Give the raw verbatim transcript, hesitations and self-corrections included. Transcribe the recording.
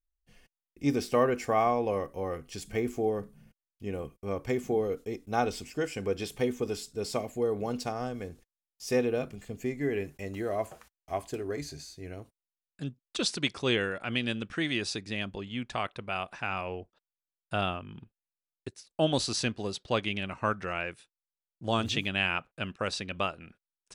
either start a trial or or just pay for, you know, uh, pay for it, not a subscription, but just pay for the the software one time and set it up and configure it, and, and you're off off to the races, you know. And just to be clear, I mean, in the previous example, you talked about how um, it's almost as simple as plugging in a hard drive, launching mm-hmm. an app, and pressing a button.